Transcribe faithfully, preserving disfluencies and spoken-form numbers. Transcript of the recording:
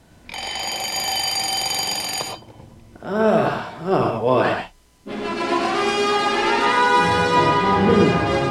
Oh, oh boy.